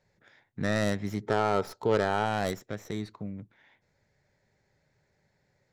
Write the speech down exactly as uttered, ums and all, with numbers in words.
né? Visitar os corais, passeios com